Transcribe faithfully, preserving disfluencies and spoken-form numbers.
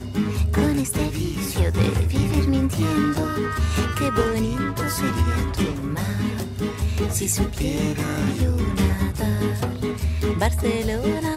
Con este vicio de vivir mintiendo, qué bonito sería tu mar, si supiera yo nadar. Barcelona.